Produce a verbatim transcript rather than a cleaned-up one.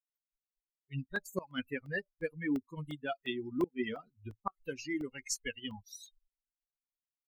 Une plateforme Internet permet aux candidats et aux lauréats de partager leur expérience.